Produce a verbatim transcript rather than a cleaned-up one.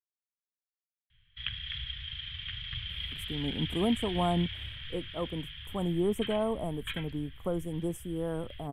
Extremely influential one. It opened twenty years ago, and it's going to be closing this year. And